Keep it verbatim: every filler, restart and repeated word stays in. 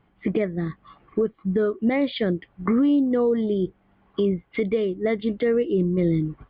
together with the mentioned Green No Lee, is today legendary in Milan.